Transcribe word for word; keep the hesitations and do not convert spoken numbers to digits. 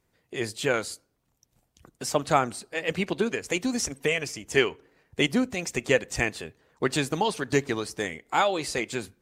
is just sometimes, and people do this. They do this in fantasy too. They do things to get attention, which is the most ridiculous thing. I always say just